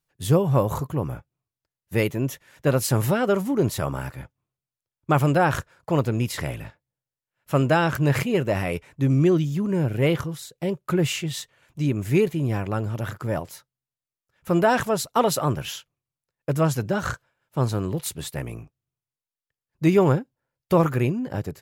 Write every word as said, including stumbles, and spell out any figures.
zo hoog geklommen, wetend dat het zijn vader woedend zou maken. Maar vandaag kon het hem niet schelen. Vandaag negeerde hij de miljoenen regels en klusjes die hem veertien jaar lang hadden gekweld. Vandaag was alles anders. Het was de dag van zijn lotsbestemming. De jongen, Thorgrim uit het